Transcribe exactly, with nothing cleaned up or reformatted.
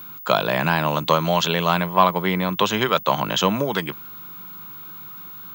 Ja näin ollen toi mooselilainen valkoviini on tosi hyvä tohon ja se on muutenkin